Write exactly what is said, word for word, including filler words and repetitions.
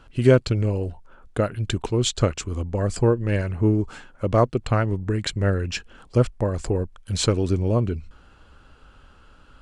He got to know, got into close touch with a Barthorpe man who, about the time of Brake's marriage, left Barthorpe and settled in London.